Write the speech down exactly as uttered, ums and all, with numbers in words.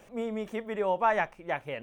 มีมีคลิปวิดีโอป่ะอยากอยากเห็น